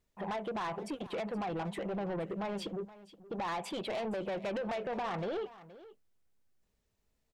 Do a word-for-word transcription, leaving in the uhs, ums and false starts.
Thằng May cái bà cũng chỉ cho em thôi, mày lắm chuyện cái mày ngồi mày tự may cho chị. Thì bà chỉ cho em mấy cái cái đường may cơ bản ấy.